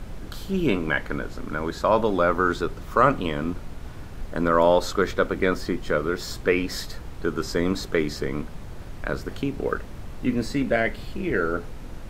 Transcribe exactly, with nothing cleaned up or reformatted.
keying mechanism. Now we saw the levers at the front end, and they're all squished up against each other, spaced to the same spacing as the keyboard. You can see back here